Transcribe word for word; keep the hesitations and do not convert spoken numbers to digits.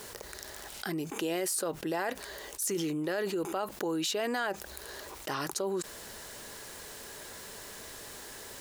आनी gas सोंपल्यार cylinder घेवपाक पयशे नात. ताचो